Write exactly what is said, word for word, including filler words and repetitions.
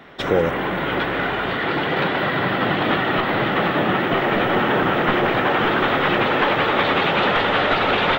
score.